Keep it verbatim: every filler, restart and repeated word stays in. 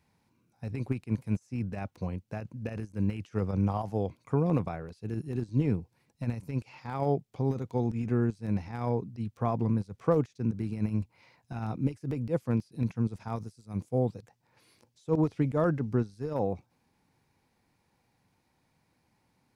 I think we can concede that point. That that is the nature of a novel coronavirus. It is, it is new. And I think how political leaders and how the problem is approached in the beginning uh, makes a big difference in terms of how this is unfolded. So with regard to Brazil,